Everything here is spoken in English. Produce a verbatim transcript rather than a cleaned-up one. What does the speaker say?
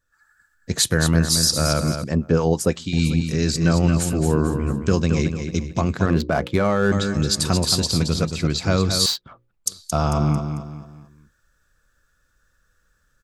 experiments um, and builds. Like he is known for you know, building a, a bunker in his backyard, in this tunnel system that goes up through his house. Um,